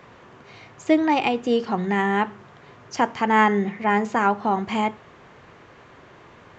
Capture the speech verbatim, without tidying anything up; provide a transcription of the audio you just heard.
ซึ่งใน ไอ จี ของนาฟ ฉัตรนันท์ หลานสาวของแพท